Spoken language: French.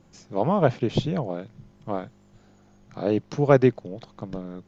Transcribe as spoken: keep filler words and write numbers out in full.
C'est vraiment à réfléchir, ouais. Ouais. Ah, et pour et des contre, comme, euh,